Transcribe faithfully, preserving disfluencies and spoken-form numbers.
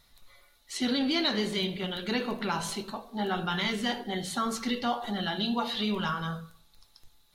Si rinviene ad esempio nel greco classico, nell'albanese, nel sanscrito e nella lingua friulana.